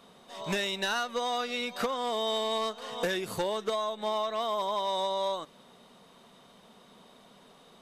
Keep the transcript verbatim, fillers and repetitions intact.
نینوایی کن ای خدا ما را.